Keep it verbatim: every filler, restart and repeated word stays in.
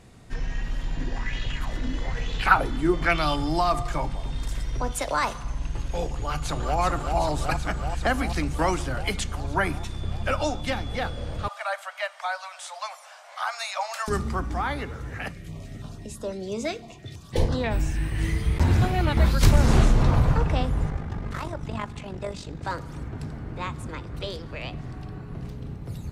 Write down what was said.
You're gonna love Koboh. What's it like? Oh, lots of waterfalls, everything grows there. It's great. And oh, yeah, yeah. How could I forget Pyloon Saloon? I'm the owner and proprietor. Is there music? Yes. Play an epic request. Okay. I hope they have Trandoshan Funk. That's my favorite.